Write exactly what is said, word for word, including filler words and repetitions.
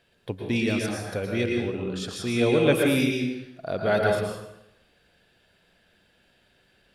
طبية صح التعبير أو الشخصية، والّا في آآ بعد خ